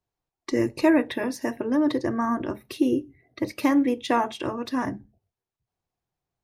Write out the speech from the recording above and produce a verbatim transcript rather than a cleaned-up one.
The characters have a limited amount of ki that can be charged over time.